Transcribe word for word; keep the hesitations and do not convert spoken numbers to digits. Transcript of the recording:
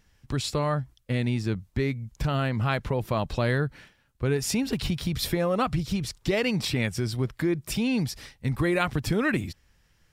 superstar, and he's a big-time, high-profile player. But it seems like he keeps failing up. He keeps getting chances with good teams and great opportunities.